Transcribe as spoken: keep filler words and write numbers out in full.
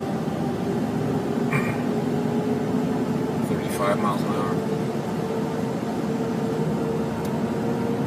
thirty-five miles an hour.